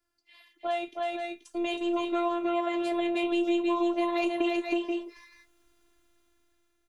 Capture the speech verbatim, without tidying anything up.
Like, like, maybe we'll go on, maybe, maybe, maybe, maybe, maybe, maybe, maybe.